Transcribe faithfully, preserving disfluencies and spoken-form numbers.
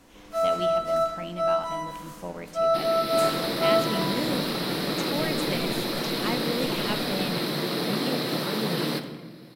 that we have been praying about and looking forward to. As we move towards this, I really have been